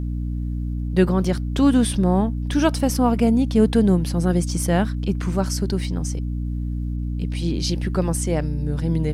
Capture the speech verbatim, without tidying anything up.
De grandir tout doucement, toujours de façon organique et autonome, sans investisseur, et de pouvoir s'autofinancer. Et puis j'ai pu commencer à me rémunérer